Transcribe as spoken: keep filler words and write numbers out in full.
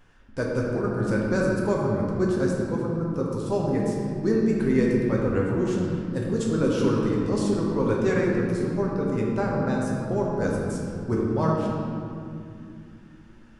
that the workers and peasants' government, which as the government of the Soviets will be created by the revolution, and which will assure the industrial proletariat of the support of the entire mass of poor peasants, will march